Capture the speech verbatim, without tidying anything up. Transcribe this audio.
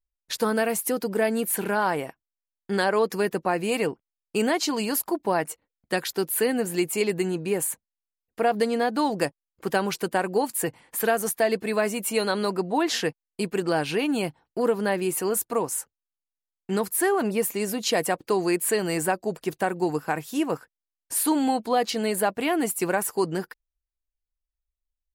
что она растет у границ рая. Народ в это поверил и начал ее скупать, так что цены взлетели до небес. Правда, ненадолго, потому что торговцы сразу стали привозить ее намного больше, и предложение уравновесило спрос. Но в целом, если изучать оптовые цены и закупки в торговых архивах, суммы, уплаченные за пряности в расходных